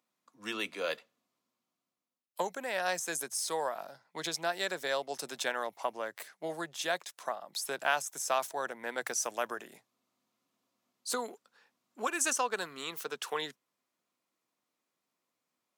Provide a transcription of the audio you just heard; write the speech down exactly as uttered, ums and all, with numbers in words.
really good. OpenAI says that Sora, which is not yet available to the general public, will reject prompts that ask the software to mimic a celebrity. So, what is this all going to mean for the twenty